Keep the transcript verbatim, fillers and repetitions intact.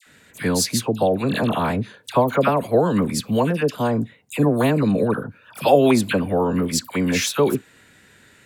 Cecil Baldwin and I talk about horror movies one at a time in a random order. I've always been horror movies squeamish, so